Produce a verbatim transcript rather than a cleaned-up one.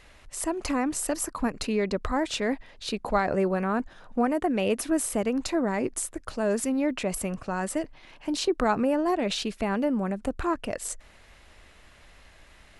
Sometime subsequent to your departure, she quietly went on, one of the maids was setting to rights the clothes in your dressing closet, and she brought me a letter she found in one of the pockets.